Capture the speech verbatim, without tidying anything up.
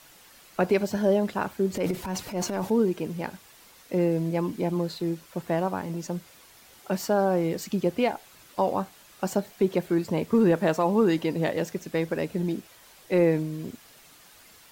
Og derfor så havde jeg en klar følelse af, at det faktisk passer jeg overhovedet igen her. Øh, jeg, jeg må søge forfattervejen ligesom. Og så, øh, så gik jeg derover, og så fik jeg følelsen af, gud, jeg passer overhovedet igen her, jeg skal tilbage på det akademi. Øh,